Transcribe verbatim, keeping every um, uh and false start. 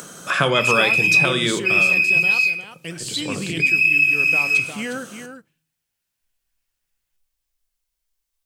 However, I can tell you... Um, and see the interview you're about to hear.